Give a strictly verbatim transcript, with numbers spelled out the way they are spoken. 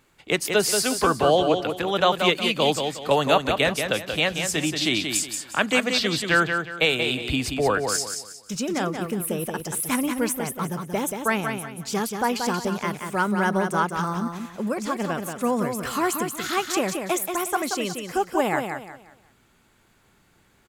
It's the, it's the Super Bowl, Bowl with the Philadelphia, Philadelphia Eagles, Eagles going, going up against, against the Kansas City Chiefs. Chiefs. I'm David, David Schuster, Schuster, A A P Sports. Did you know you can save up to seventy percent on the best brands just by shopping at from rebel dot com? We're talking about strollers, car seats, high chairs, espresso machines, cookware.